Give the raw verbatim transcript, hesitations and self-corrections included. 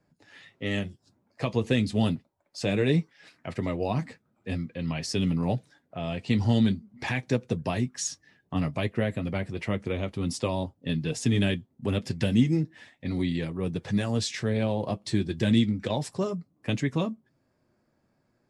And a couple of things. One, Saturday after my walk and, and my cinnamon roll, uh, I came home and packed up the bikes on a bike rack on the back of the truck that I have to install. And uh, Cindy and I went up to Dunedin, and we uh, rode the Pinellas Trail up to the Dunedin Golf Club, Country Club.